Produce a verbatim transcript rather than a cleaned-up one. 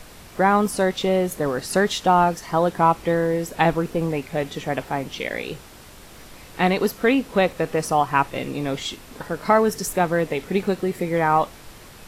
ground searches, there were search dogs, helicopters, everything they could to try to find Sherry. And it was pretty quick that this all happened. You know, she, her car was discovered. They pretty quickly figured out